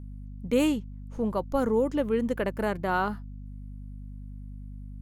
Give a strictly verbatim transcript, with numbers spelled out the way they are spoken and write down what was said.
டேய், உங்கப்பா ரோட்ல விழுந்து கிடக்கறார்டா.